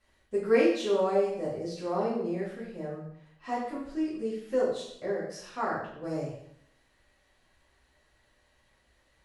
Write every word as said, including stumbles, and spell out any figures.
The great joy that is drawing near for him had completely filched Eric's heart away.